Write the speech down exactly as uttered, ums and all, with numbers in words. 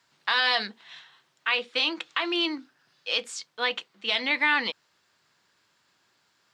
Um, I think, I mean, it's like the underground